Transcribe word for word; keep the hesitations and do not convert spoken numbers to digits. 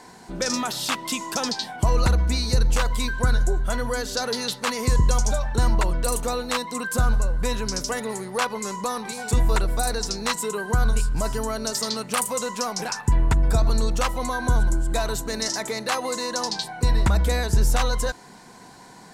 Bet my shit keep coming. Whole lot of P, yeah, the trap keep running. Hundred red shot of here, spinning here, dump em. Lambo, those crawling in through the tunnel. Benjamin Franklin, we wrap them in bundles. Two for the fighters, some nits to the runners. Mucking run nuts on the drum for the drummer. Cop a new drop for my mama. Gotta spin it, I can't die with it on me. My carrots is solitaire.